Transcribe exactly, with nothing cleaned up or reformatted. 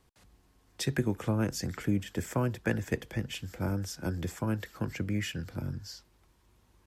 Typical clients include defined benefit pension plans and defined contribution plans.